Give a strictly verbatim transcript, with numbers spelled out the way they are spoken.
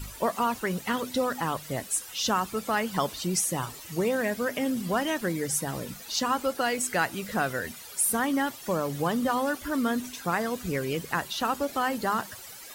or offering outdoor outfits, Shopify helps you sell. Wherever and whatever you're selling, Shopify's got you covered. Sign up for a one dollar per month trial period at Shopify dot com.